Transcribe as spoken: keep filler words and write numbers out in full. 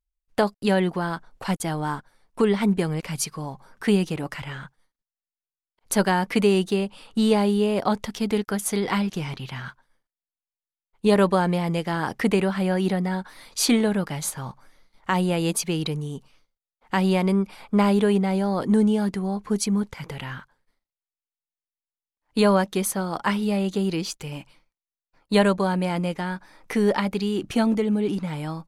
떡 열과 과자와 굴 한 병을 가지고 그에게로 가라. 저가 그대에게 이 아이의 어떻게 될 것을 알게 하리라. 여로보암의 아내가 그대로 하여 일어나 실로로 가서 아히야의 집에 이르니 아히야는 나이로 인하여 눈이 어두워 보지 못하더라. 여호와께서 아히야에게 이르시되 여로보암의 아내가 그 아들이 병들물 인하여